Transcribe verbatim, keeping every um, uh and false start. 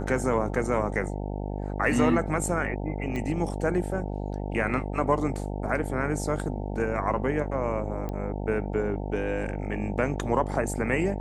وهكذا وهكذا وهكذا. عايز اقول لك امم. مثلا ان دي إن دي مختلفه. يعني انا برضو انت عارف ان انا لسه واخد عربيه ب ب ب من بنك مرابحه اسلاميه.